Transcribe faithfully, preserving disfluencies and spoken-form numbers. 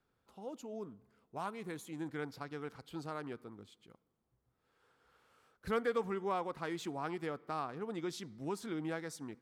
더 좋은 왕이 될 수 있는 그런 자격을 갖춘 사람이었던 것이죠. 그런데도 불구하고 다윗이 왕이 되었다. 여러분, 이것이 무엇을 의미하겠습니까?